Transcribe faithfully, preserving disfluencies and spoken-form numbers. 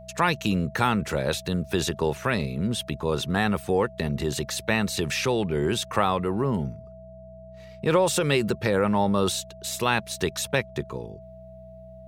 Striking contrast in physical frames because Manafort and his expansive shoulders crowd a room. It also made the pair an almost slapstick spectacle.